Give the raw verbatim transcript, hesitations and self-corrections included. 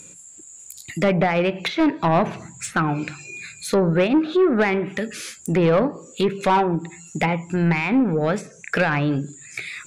the direction of sound. So when he went there, he found that man was crying.